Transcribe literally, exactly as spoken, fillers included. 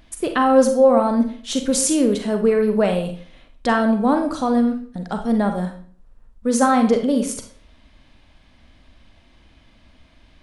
As the hours wore on, she pursued her weary way, down one column and up another, resigned at least